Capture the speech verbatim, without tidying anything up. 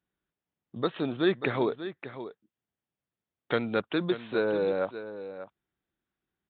بس بالنسبة لي الكهوة، فأنت بتلبس